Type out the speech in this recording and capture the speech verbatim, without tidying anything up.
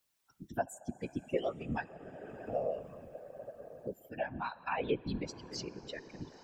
dvacetipětikilovýma kuframa a jedním ještě příručákem.